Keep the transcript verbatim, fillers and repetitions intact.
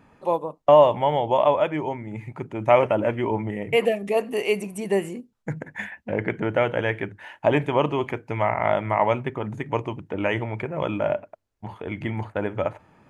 بابا. اه ماما وبابا او ابي وامي. كنت متعود على ابي وامي ايه يعني. ده بجد؟ ايه دي جديدة دي؟ كنت متعود عليها كده. هل انت برضو كنت مع مع والدك والدتك برضو بتدلعيهم وكده، ولا مخ... الجيل مختلف بقى؟